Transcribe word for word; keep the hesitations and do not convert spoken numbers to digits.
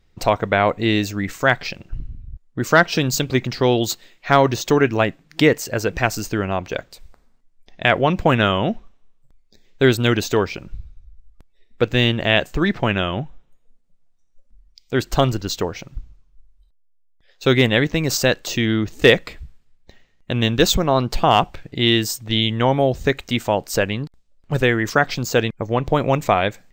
talk about is refraction. Refraction simply controls how distorted light gets as it passes through an object. At one point oh, there is no distortion. But then at three point oh, there's tons of distortion. So again, everything is set to thick. And then this one on top is the normal thick default setting with a refraction setting of one point one five